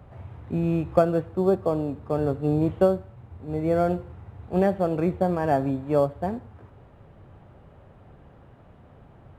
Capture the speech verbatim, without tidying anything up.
Y cuando estuve con, con los niñitos me dieron una sonrisa maravillosa.